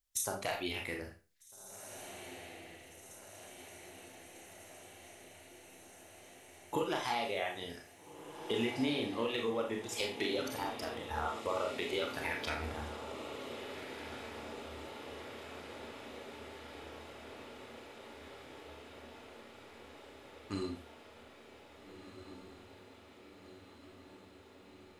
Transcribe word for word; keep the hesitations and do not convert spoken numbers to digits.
استمتع بيها كده. كل حاجة يعني الاتنين. قول لي جوه البيت بتحب ايه اكتر حاجة بتعملها، بره البيت ايه اكتر حاجة بتعملها؟ امم